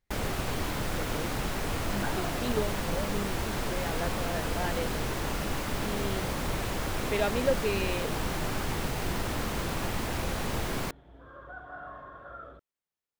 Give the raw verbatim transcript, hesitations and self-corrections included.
más activo, como vos mismo dijiste, hablar con los animales. Y, pero a mí lo que...